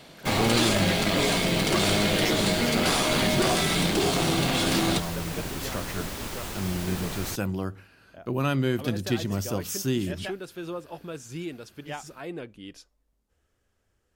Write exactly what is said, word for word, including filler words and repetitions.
Structure. I'm moving to assembler. But when I moved into teaching myself C, es ist schön, dass wir sowas auch mal sehen, dass wenigstens einer geht.